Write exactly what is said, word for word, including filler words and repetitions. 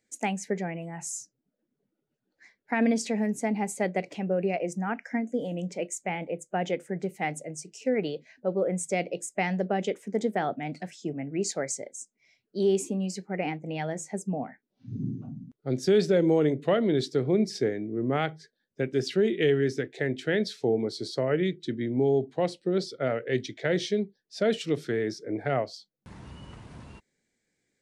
Thanks for joining us. Prime Minister Hun Sen has said that Cambodia is not currently aiming to expand its budget for defense and security, but will instead expand the budget for the development of human resources. E A C News reporter Anthony Ellis has more. On Thursday morning, Prime Minister Hun Sen remarked that the three areas that can transform a society to be more prosperous are education, social affairs, and health.